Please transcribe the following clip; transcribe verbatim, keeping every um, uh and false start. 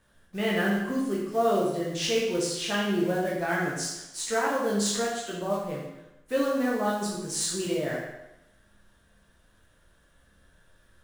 Men uncouthly clothed in shapeless, shiny leather garments straddled and stretched above him, filling their lungs with the sweet air.